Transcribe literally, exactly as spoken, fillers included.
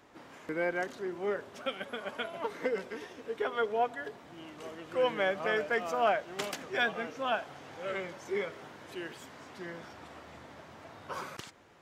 That actually worked. You kept my walker? Yeah, cool, man. Th right, thanks all right. a lot. You're welcome. Yeah, all thanks right. a lot. All right, see ya. Cheers. Cheers.